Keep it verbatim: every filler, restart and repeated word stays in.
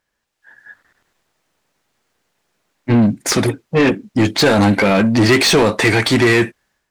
うん。それって言っちゃなんか履歴書は手書きで